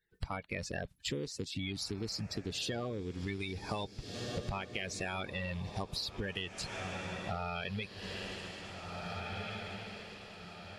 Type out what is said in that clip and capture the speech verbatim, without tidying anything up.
podcast app of choice that you use to listen to the show. It would really help the podcast out and help spread it uh, and make